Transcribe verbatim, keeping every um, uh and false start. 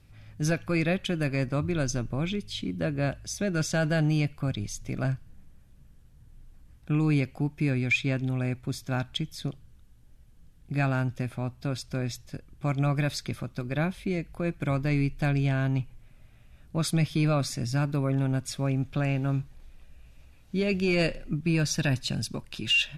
za koji reče da ga je dobila za Božić i da ga sve do sada nije koristila. Lu je kupio još jednu lepu stvarčicu, galante fotos, to jest pornografske fotografije koje prodaju Italijani. Osmehivao se zadovoljno nad svojim plenom. Jegi je bio srećan zbog kiše.